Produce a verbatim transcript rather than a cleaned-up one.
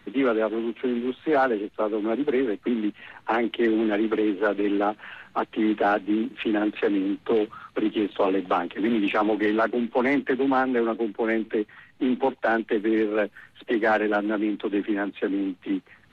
della produzione industriale c'è stata una ripresa e quindi anche una ripresa della attività di finanziamento richiesto alle banche. Quindi diciamo che la componente domanda è una componente importante per spiegare l'andamento dei finanziamenti